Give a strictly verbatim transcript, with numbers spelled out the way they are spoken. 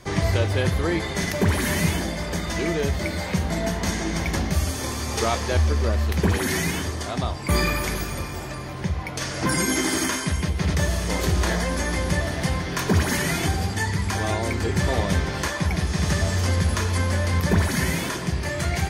That's it, three. Do this. Drop dead progressive, baby. I'm out. twelve big coins.